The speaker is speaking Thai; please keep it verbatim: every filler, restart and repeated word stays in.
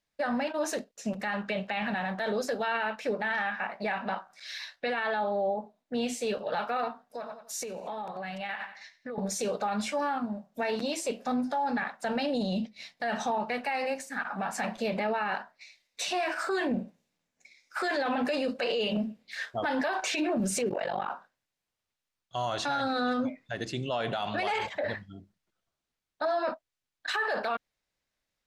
ยังไม่รู้สึกถึงการเปลี่ยนแปลงขนาดนั้นแต่รู้สึกว่าผิวหน้าค่ะอย่างแบบเวลาเรามีสิวแล้วก็กดสิวออกอะไรเงี้ยหลุมสิวตอนช่วงวัยยี่สิบต้นๆอ่ะจะไม่มีแต่พอใกล้ๆเลขสามอะสังเกตได้ว่าแค่ขึ้นขึ้นแล้วมันก็ยุบไปเองมันก็ทิ้งหลุมสิวไว้แล้วอะอ๋อเอใช่ออาจจะทิ้งรอยดำไว้ไม่ได้เออถ้าเกิดตอน